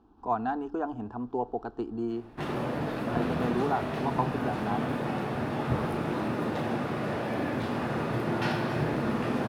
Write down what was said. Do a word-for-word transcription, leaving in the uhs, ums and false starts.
ก่อนหน้านี้ก็ยังเห็นทำตัวปกติดีใครจะไปรู้ล่ะว่าเขาเป็นแบบนั้น